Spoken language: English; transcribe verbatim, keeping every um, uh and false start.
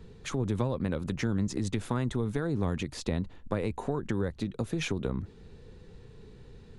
Cultural development of the Germans is defined to a very large extent by a court-directed officialdom.